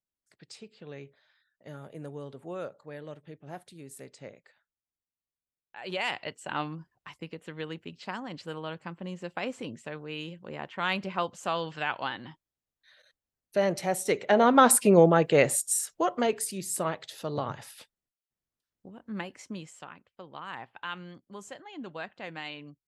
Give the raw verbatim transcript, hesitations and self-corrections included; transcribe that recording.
particularly uh, in the world of work where a lot of people have to use their tech? Uh, yeah, it's um. I think it's a really big challenge that a lot of companies are facing. So we we are trying to help solve that one. Fantastic. And I'm asking all my guests, what makes you psyched for life? What makes me psyched for life? Um, well, certainly in the work domain,